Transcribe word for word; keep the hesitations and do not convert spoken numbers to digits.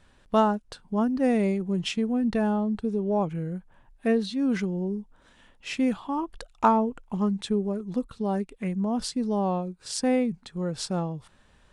But one day when she went down to the water, as usual, she hopped out onto what looked like a mossy log, saying to herself,